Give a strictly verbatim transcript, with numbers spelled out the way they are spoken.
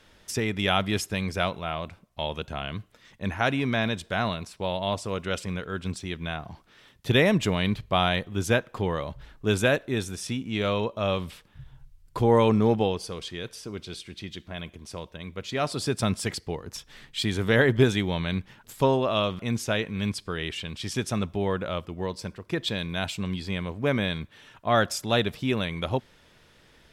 say the obvious things out loud all the time? And how do you manage balance while also addressing the urgency of now? Today, I'm joined by Lisette Coro. Lisette is the C E O of Coro Noble Associates, which is strategic planning consulting, but she also sits on six boards. She's a very busy woman, full of insight and inspiration. She sits on the board of the World Central Kitchen, National Museum of Women, Arts, Light of Healing, the Hope.